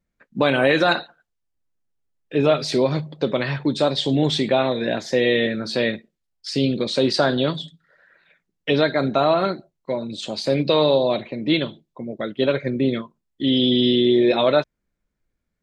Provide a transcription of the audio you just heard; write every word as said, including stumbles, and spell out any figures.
Bueno, ella, ella, si vos te pones a escuchar su música de hace, no sé, cinco o seis años, ella cantaba con su acento argentino, como cualquier argentino. Y ahora